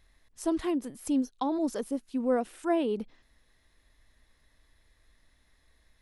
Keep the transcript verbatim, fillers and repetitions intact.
Sometimes it seems almost as if you were afraid.